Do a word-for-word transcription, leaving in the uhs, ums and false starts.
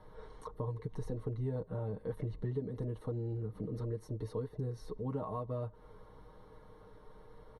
Warum gibt es denn von dir äh, öffentlich Bilder im Internet von, von unserem letzten Besäufnis? Oder aber